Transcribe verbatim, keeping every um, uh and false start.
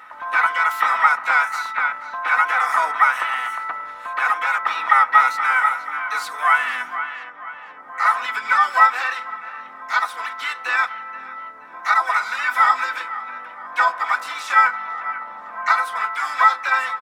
Y'all don't gotta feel my thoughts. Y'all don't gotta hold my hand. Y'all don't gotta be my boss now. This is who I am. I don't even know where I'm headed. I just wanna get there. I don't wanna live how I'm living. Dope on my t-shirt. I just wanna do my thing.